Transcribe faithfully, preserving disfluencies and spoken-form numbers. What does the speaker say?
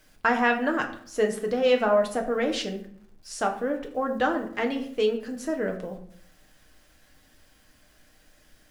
I have not, since the day of our separation, suffered or done anything considerable.